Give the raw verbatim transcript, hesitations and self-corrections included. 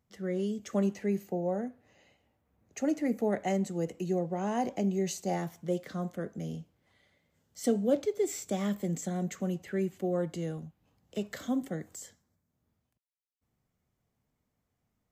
three, twenty-three four. twenty-three four ends with, your rod and your staff, they comfort me. So what did the staff in Psalm twenty-three four do? It comforts.